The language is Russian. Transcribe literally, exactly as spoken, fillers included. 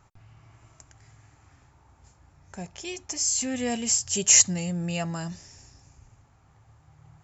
какие то сюрреалистичные мемы